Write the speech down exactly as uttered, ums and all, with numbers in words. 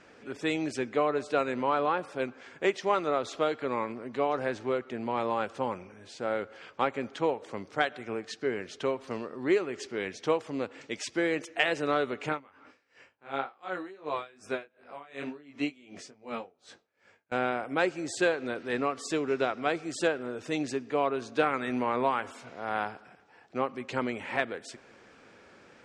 the things that God has done in my life, and each one that I've spoken on, God has worked in my life on. So I can talk from practical experience, talk from real experience, talk from the experience as an overcomer. Uh, I realise that I am redigging some wells, uh, making certain that they're not silted up, making certain that the things that God has done in my life are not becoming habits.